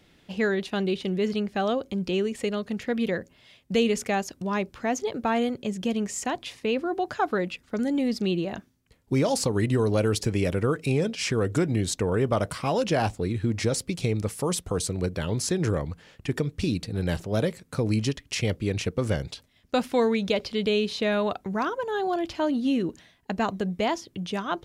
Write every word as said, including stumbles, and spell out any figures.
a Heritage Foundation visiting fellow and Daily Signal contributor. They discuss why President Biden is getting such favorable coverage from the news media. We also read your letters to the editor and share a good news story about a college athlete who just became the first person with Down syndrome to compete in an athletic collegiate championship event. Before we get to today's show, Rob and I want to tell you about the best job